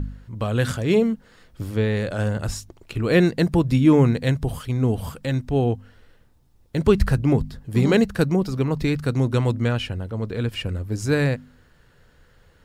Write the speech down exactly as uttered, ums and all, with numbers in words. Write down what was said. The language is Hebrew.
בעלי חיים, וכאילו אין, אין פה דיון, אין פה חינוך, אין פה, אין פה התקדמות. ואם אין התקדמות, אז גם לא תהיה התקדמות גם עוד מאה שנה, גם עוד אלף שנה. וזה,